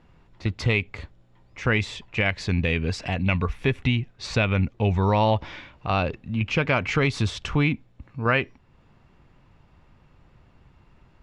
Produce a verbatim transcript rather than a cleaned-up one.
to take Trayce Jackson-Davis at number fifty-seven overall. Uh, you check out Trayce's tweet, right?